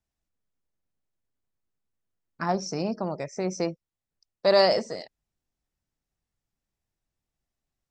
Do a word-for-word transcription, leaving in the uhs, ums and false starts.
Ay, sí, como que sí, sí. Pero es,